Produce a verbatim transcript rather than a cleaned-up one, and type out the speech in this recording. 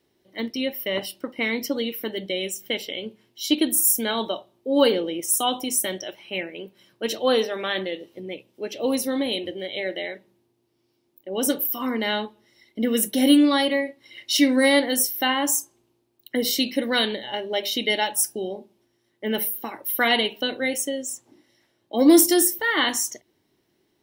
empty of fish, preparing to leave for the day's fishing, she could smell the oily, salty scent of herring, which always reminded in the which always remained in the air there. It wasn't far now, and it was getting lighter. She ran as fast as she could run, uh, like she did at school, in the Friday foot races, almost as fast